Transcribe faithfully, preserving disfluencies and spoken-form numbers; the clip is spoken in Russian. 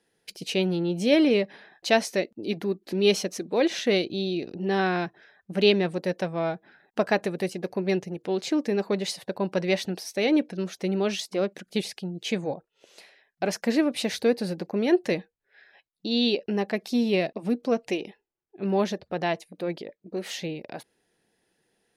в течение недели. Часто идут месяцы больше, и на время вот этого, пока ты вот эти документы не получил, ты находишься в таком подвешенном состоянии, потому что ты не можешь сделать практически ничего. Расскажи вообще, что это за документы и на какие выплаты может подать в итоге бывший.